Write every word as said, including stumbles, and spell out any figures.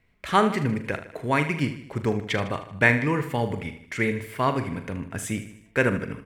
ꯊꯥꯡꯖ ꯅꯨꯃꯤꯠꯇ ꯈ꯭ꯋꯥꯏꯗꯒꯤ ꯈꯨꯗꯣꯡꯆꯥꯕ ꯕꯦꯡꯒ꯭ꯂꯣꯔ ꯐꯥꯎꯕꯒꯤ ꯇ꯭ꯔꯦꯟ ꯐꯥꯕꯒꯤ ꯃꯇꯝ ꯑꯁꯤ ꯀꯔꯝꯕꯅꯣ?